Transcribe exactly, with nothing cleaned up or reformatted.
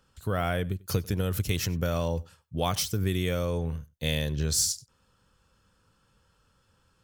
subscribe, click the notification bell, watch the video, and just